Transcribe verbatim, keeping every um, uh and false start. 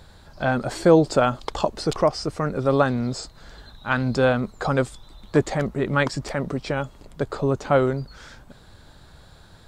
um, a filter pops across the front of the lens, and um, kind of the temp it makes the temperature, the colour tone